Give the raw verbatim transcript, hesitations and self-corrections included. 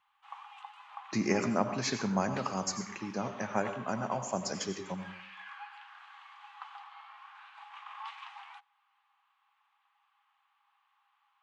Die ehrenamtliche Gemeinderatsmitglieder erhalten eine Aufwandsentschädigung.